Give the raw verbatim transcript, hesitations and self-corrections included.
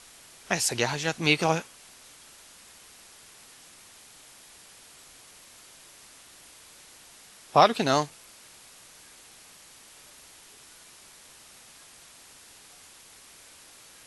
Essa guerra já meio que ela. Claro que não.